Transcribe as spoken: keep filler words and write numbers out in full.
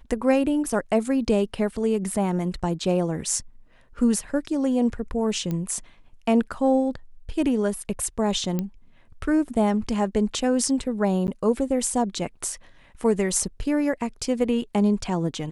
The gratings are every day carefully examined by jailers, whose Herculean proportions and cold, pitiless expression prove them to have been chosen to reign over their subjects for their superior activity and intelligence.